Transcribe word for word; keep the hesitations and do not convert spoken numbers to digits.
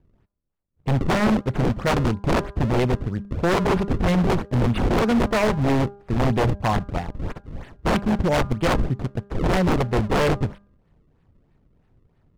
In turn, it's an incredible gift to be able to record those exchanges and then share them with all of you through this podcast. Thank you to all the guests who took the time out of their day to